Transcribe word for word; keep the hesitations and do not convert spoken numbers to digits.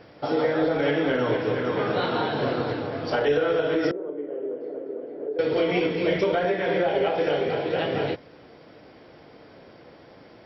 नहीं लेना होता साढ़े तरह कोई नहीं तो